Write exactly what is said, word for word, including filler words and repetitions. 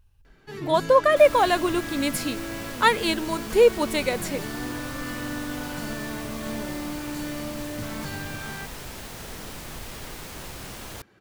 গতকালই কলাগুলো কিনেছি আর এর মধ্যেই পচে গেছে।